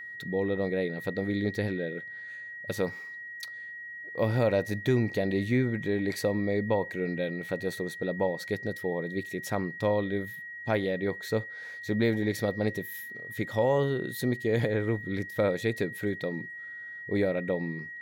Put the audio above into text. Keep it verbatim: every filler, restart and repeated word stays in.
fotboll och de grejerna, för att de vill ju inte heller alltså och höra ett dunkande ljud liksom i bakgrunden för att jag står och spelar basket när två har ett viktigt samtal. Det pajade ju också. Så det blev det liksom att man inte f- fick ha så mycket roligt för sig typ, förutom att göra de